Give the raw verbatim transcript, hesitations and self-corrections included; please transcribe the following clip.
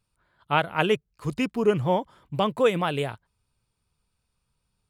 ᱟᱨ ᱟᱞᱮ ᱠᱷᱩᱛᱤ ᱯᱩᱨᱩᱱ ᱦᱚᱸ ᱵᱟᱝ ᱠᱚ ᱮᱢᱟᱜ ᱞᱮᱭᱟ ᱾